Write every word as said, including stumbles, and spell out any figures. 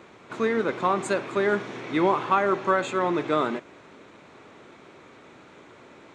clear, the concept clear, you want higher pressure on the gun.